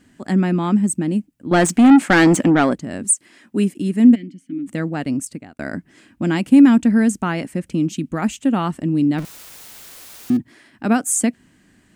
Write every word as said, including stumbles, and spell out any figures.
and my mom has many lesbian friends and relatives. We've even been to some of their weddings together. When I came out to her as bi at fifteen, she brushed it off and we never... About six